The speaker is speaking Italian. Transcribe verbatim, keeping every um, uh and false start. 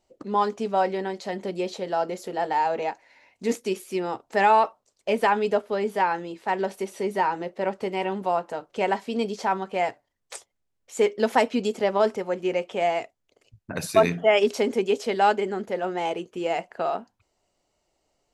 Molti vogliono il centodieci e lode sulla laurea. Giustissimo, però esami dopo esami, fare lo stesso esame per ottenere un voto, che alla fine diciamo che se lo fai più di tre volte vuol dire che Eh sì. forse il centodieci e lode non te lo meriti, ecco.